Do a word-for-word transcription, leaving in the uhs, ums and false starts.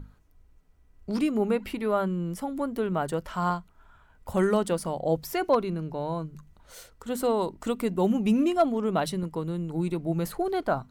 우리 몸에 필요한 성분들마저 다 걸러져서 없애버리는 건, 그래서 그렇게 너무 밍밍한 물을 마시는 거는 오히려 몸에 손해다